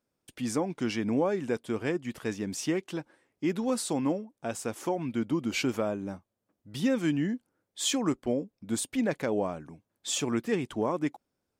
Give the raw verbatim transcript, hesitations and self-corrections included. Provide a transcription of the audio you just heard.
Pisan que génois, il daterait du treizième siècle et doit son nom à sa forme de dos de cheval. Bienvenue sur le pont de Spinakawalu, sur le territoire des